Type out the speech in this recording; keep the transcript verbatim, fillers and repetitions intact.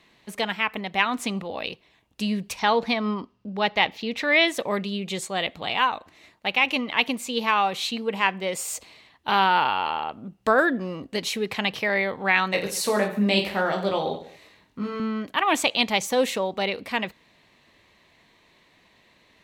is going to happen to Bouncing Boy? Do you tell him what that future is, or do you just let it play out? Like, I can I can see how she would have this uh, burden that she would kind of carry around that would sort of make her a little, um, I don't want to say antisocial, but it would kind of